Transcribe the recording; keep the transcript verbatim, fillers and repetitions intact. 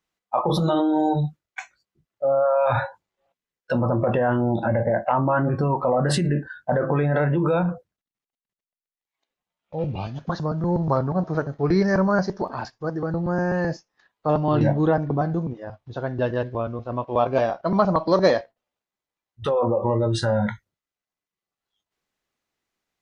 aku seneng uh, tempat-tempat yang ada kayak taman gitu. Kalau ada sih ada kuliner juga. Oh banyak mas Bandung. Bandung kan pusatnya kuliner mas. Itu asik banget di Bandung mas. Kalau mau Iya, liburan ke Bandung nih ya, misalkan jalan-jalan ke Bandung sama keluarga ya. Kan mas sama keluarga ya? coba keluarga besar.